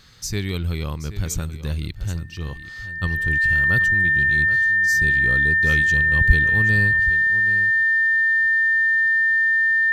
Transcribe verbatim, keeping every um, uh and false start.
سریال های عامه پسند دهه پنجاه همونطوری که همتون میدونید سریال دایجان ناپل اونه